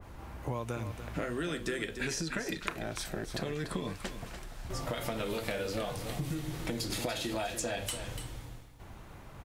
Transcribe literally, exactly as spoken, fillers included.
Well done. I really dig it. This is great. Yeah, it's very cool. Totally cool. It's quite fun to look at as well. Comes with flashy lights, eh?